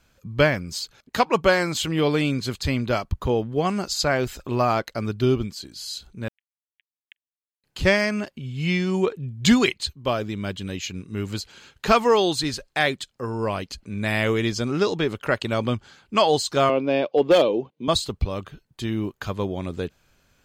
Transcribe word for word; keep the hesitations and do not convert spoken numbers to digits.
bands. A couple of bands from New Orleans have teamed up called One South Lark and the Durbances. Now, Can You Do It by the Imagination Movers. Coveralls is out right now. It is a little bit of a cracking album. Not all Ska on there, although Mustard Plug do cover one of their